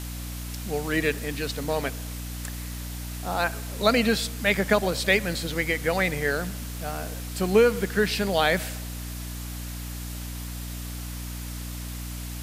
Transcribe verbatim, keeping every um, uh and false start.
We'll read it in just a moment. Uh, let me just make a couple of statements as we get going here. Uh, to live the Christian life